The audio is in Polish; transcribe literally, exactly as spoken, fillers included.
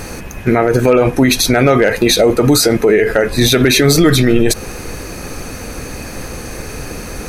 Nawet wolę pójść na nogach, niż autobusem pojechać, żeby się z ludźmi nie...